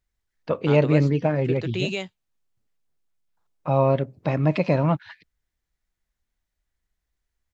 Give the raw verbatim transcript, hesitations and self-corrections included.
तो हाँ तो बस, एयरबीएनबी का फिर आइडिया तो ठीक है। ठीक है। और पह- मैं क्या कह रहा हूँ ना,